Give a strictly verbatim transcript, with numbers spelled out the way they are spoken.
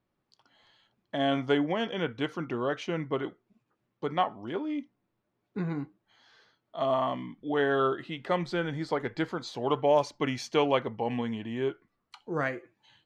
And they went in a different direction, but it, but not really. Mm-hmm. Um, where he comes in and he's like a different sort of boss, but he's still like a bumbling idiot. Right.